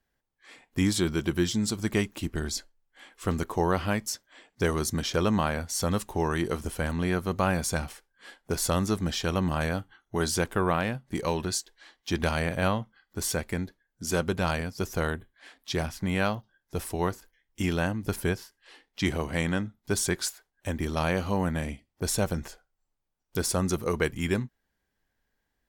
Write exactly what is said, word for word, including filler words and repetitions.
These are the divisions of the gatekeepers. From the Korahites, there was Meshelemiah, son of Kori, of the family of Abiasaph. The sons of Meshelemiah were Zechariah, the oldest, Jediael, the second, Zebediah, the third, Jathniel, the fourth, Elam, the fifth, Jehohanan, the sixth, and Eliahoenai, the seventh. The sons of Obed-Edom,